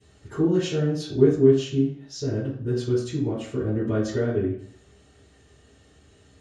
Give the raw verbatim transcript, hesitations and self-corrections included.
The cool assurance with which she said this was too much for Enderby's gravity.